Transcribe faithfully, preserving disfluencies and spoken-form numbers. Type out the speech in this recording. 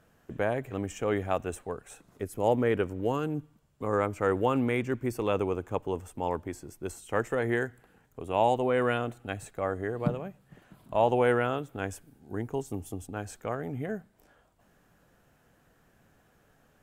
bag. Let me show you how this works. It's all made of one, or I'm sorry, one major piece of leather with a couple of smaller pieces. This starts right here, goes all the way around. Nice scar here, by the way. All the way around, nice wrinkles and some nice scarring here.